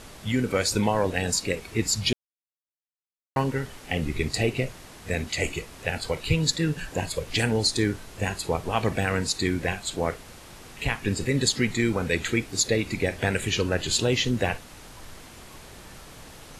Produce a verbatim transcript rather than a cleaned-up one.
universe, the moral landscape. It's just stronger, and you can take it, then take it. That's what kings do. That's what generals do. That's what robber barons do. That's what captains of industry do when they tweak the state to get beneficial legislation. That